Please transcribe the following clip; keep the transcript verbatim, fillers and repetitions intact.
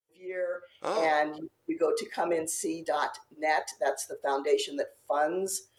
year, oh. and you go to come in see dot net. That's the foundation that funds